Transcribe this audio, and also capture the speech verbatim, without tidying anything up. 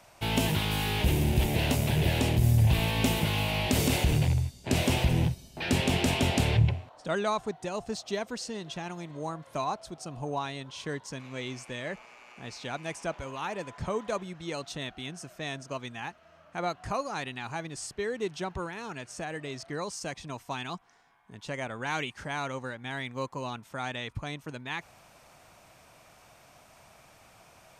Started off with Delphus Jefferson channeling warm thoughts with some Hawaiian shirts and lays there. Nice job. Next up, Elida, the co-W B L champions. The fans loving that. How about Kaleida now having a spirited jump around at Saturday's girls sectional final. And check out a rowdy crowd over at Marion Local on Friday playing for the M A C.